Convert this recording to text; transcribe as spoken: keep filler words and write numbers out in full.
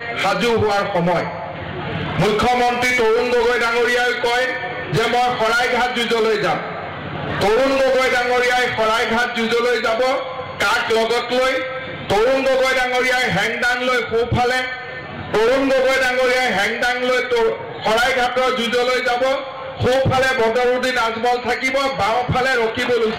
সাজু হোৱাৰ সময় মুখ্যমন্ত্ৰী তৰুণ গগৈ ডাঙৰীয়াই কয় যে মই শৰাইঘাট যুঁজলৈ যাম তৰুণ গগৈ ডাঙৰীয়াই শৰাইঘাট যুঁজলৈ যাব কাক লগত লৈ তৰুণ গগৈ ডাঙৰীয়াই হেংদাং লৈ সোঁফালে তৰুণ গগৈ ডাঙৰীয়াই হেংদাং লৈ শৰাইঘাটৰ যুঁজলৈ যাব সোঁফালে বদৰুদ্দিন আজমল থাকিব বাওঁফালে ৰকিবুল